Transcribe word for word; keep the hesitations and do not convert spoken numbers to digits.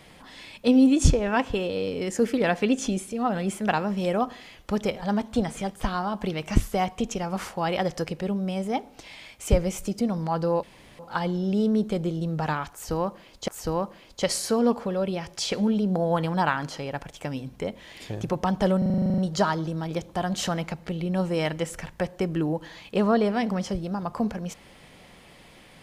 E mi diceva che suo figlio era felicissimo, non gli sembrava vero, pote- alla mattina si alzava, apriva i cassetti, tirava fuori, ha detto che per un mese si è vestito in un modo al limite dell'imbarazzo, cioè, cioè solo colori accesi, un limone, un'arancia era praticamente, sì. Tipo pantaloni gialli, maglietta arancione, cappellino verde, scarpette blu, e voleva, incominciare a dire: mamma, comprami